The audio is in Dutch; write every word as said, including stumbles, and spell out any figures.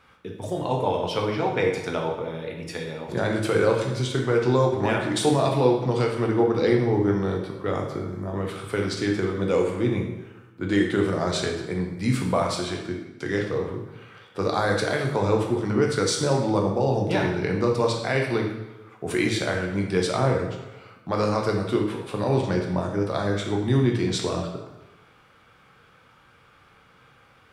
Het begon ook al sowieso beter te lopen uh, in die tweede helft. Ja, in de tweede helft ging het een stuk beter lopen. Maar ja. ik, ik stond na afloop nog even met Robert Eenhoorn uh, te praten. Nou, hem even gefeliciteerd hebben met de overwinning. De directeur van A Z. En die verbaasde zich er terecht over. Dat Ajax eigenlijk al heel vroeg in de wedstrijd snel de lange bal hanteerde. Ja. En dat was eigenlijk, of is eigenlijk niet des Ajax. Maar dat had er natuurlijk van alles mee te maken dat Ajax er opnieuw niet in slaagde.